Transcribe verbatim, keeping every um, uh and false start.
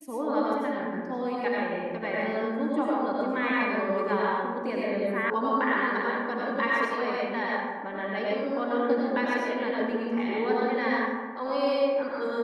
Số được, thế là mình thôi cày cày về tớ giúp cho cũng được, chứ mai cả rồi bây giờ không có tiền thì làm sao? Có một bạn nữa bạn cần hơn ba triệu ấy, thế là bảo là lấy cũng có nó cần hơn ba triệu nên là tớ định thẻ luôn, thế là ông ấy ừ